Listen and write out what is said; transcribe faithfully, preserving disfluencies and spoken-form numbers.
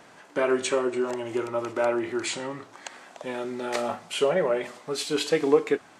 battery charger. I'm going to get another battery here soon. And uh, so anyway, let's just take a look at